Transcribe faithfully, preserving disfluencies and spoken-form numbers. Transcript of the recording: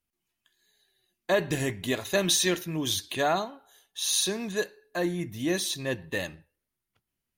Ad d-heyyiɣ tamsirt n uzekka send ad yi-d-yas naddam.